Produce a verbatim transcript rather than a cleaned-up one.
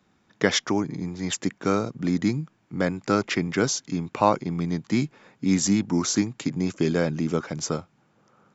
gastrointestinal bleeding, mental changes, impaired immunity, easy bruising, kidney failure and liver cancer.